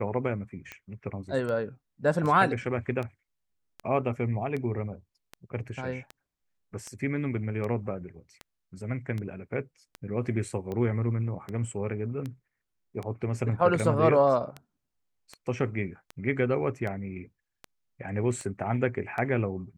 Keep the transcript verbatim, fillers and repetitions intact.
كهرباء مفيش من الترانزستور. ايوه ايوه ده في بس حاجه المعالج. شبه كده. اه ده في المعالج والرامات وكارت ايوه الشاشه. بس في منهم بالمليارات بقى دلوقتي. زمان كان بالالافات، دلوقتي بيصغروه يعملوا منه احجام صغيره جدا. يحط مثلا في بيحاولوا الرامه يصغروا ديت اه. ستاشر جيجا. جيجا دوت يعني. يعني بص انت عندك الحاجه لو